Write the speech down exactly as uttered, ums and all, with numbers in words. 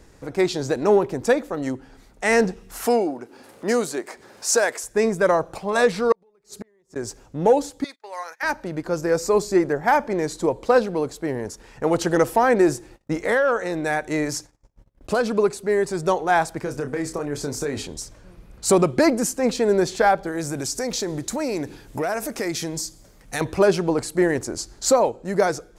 Vacations that no one can take from you, and food, music, sex, things that are pleasurable experiences. Most people are unhappy because they associate their happiness to a pleasurable experience. And what you're going to find is the error in that is pleasurable experiences don't last because they're based on your sensations. So the big distinction in this chapter is the distinction between gratifications and pleasurable experiences. So you guys